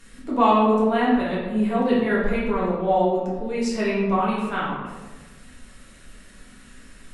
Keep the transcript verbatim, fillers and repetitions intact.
The bottle with a lamp in it, he held it near a paper on the wall with the police heading "Body Found."